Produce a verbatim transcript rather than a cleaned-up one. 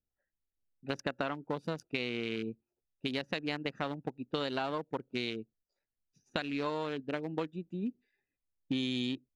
Rescataron cosas que que ya se habían dejado un poquito de lado, porque salió el Dragon Ball GT y